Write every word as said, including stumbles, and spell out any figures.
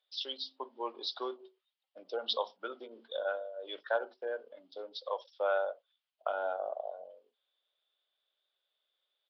street football is good in terms of building uh, your character, in terms of uh, uh,